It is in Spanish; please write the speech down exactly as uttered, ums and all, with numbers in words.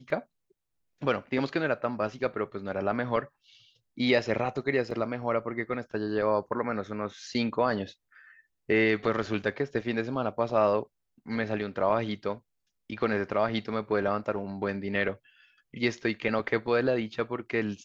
básica. Bueno, digamos que no era tan básica, pero pues no era la mejor. Y hace rato quería hacer la mejora porque con esta ya llevaba por lo menos unos cinco años. Eh, pues resulta que este fin de semana pasado me salió un trabajito y con ese trabajito me pude levantar un buen dinero. Y estoy que no quepo de la dicha porque el